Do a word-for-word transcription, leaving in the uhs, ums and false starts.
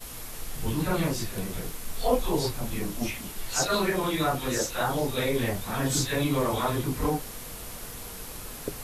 Budú tam si fenikel. Odkiaľ sa tam tie pušky. A samozrejme oni nám povedia, samozrejme, máme tu seniorov, máme tu pro